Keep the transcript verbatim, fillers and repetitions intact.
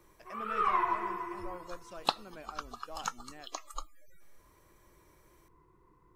M M A dot island and our website M M A island dot net.